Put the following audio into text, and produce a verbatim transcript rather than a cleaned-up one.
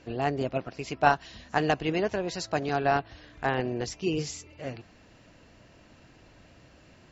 Finlàndia per participar en la primera travessa espanyola en esquís.